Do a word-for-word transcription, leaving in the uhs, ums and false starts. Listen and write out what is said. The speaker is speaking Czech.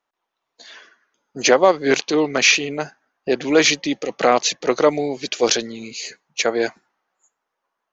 Java Virtual Machine je důležitý pro práci programů vytvořených v Javě.